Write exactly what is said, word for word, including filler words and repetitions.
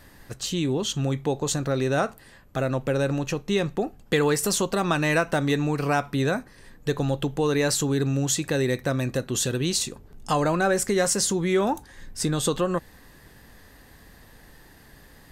archivos, muy pocos en realidad, para no perder mucho tiempo. Pero esta es otra manera también muy rápida de cómo tú podrías subir música directamente a tu servicio. Ahora, una vez que ya se subió, si nosotros no